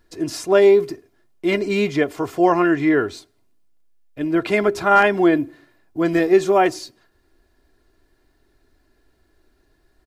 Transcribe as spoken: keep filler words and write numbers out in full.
enslaved in Egypt for four hundred years. And there came a time when, when the Israelites